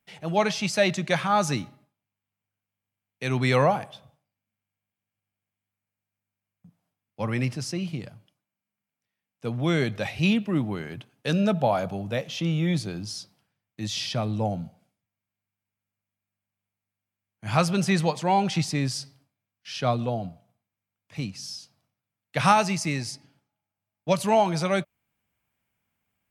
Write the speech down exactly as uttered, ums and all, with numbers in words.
And what does she say to Gehazi? It'll be all right. What do we need to see here? The word, the Hebrew word in the Bible that she uses is shalom. Her husband says what's wrong. She says shalom, peace. Gehazi says, what's wrong? Is it okay?